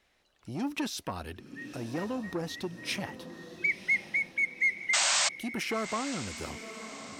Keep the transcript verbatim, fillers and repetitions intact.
You've just spotted a yellow-breasted chat. Keep a sharp eye on it, though.